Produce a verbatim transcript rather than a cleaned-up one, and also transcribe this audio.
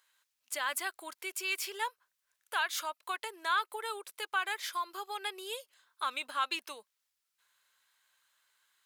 যা যা করতে চেয়েছিলাম তার সবকটা না করে উঠতে পারার সম্ভাবনা নিয়েই আমি ভাবিত।